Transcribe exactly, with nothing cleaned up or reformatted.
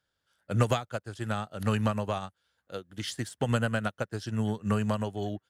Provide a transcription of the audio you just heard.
nová Kateřina Neumannová. Když si vzpomeneme na Kateřinu Neumannovou